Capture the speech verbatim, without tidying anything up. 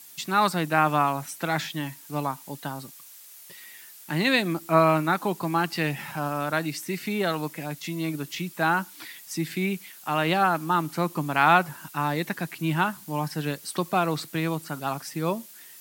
naozaj dával strašne veľa otázok. A neviem, nakoľko máte radi sci-fi, alebo či niekto číta sci-fi, ale ja mám celkom rád a je taká kniha, volá sa, že Stopárov sprievodca galaxiou.